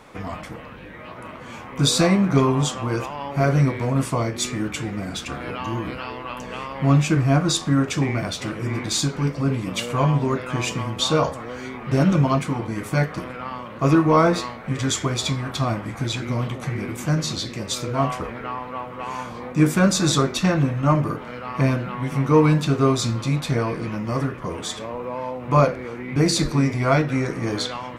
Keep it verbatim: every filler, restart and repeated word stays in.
mantra. The same goes with having a bona fide spiritual master or guru. One should have a spiritual master in the disciplic lineage from Lord Krishna himself. Then the mantra will be effective. Otherwise, you're just wasting your time because you're going to commit offenses against the mantra. The offenses are ten in number, and we can go into those in detail in another post. But basically, the idea is